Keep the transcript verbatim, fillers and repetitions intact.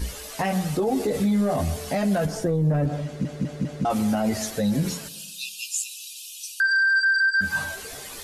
And don't get me wrong, I'm not saying that um, nice things.